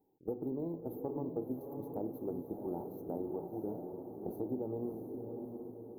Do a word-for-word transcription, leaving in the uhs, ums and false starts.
De primer es formen petits cristalls lenticulars d'aigua pura que seguidament